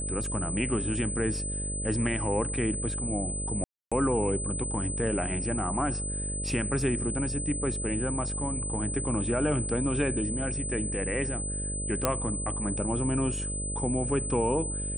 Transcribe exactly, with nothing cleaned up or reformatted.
aventuras con amigos, eso siempre es, es mejor que ir pues como, como solo o de pronto con gente de la agencia nada más. Siempre se disfrutan ese tipo de experiencias más con, con gente conocida, Leo. Entonces no sé, decime a ver si te interesa, yo te voy a, con, a comentar más o menos cómo fue todo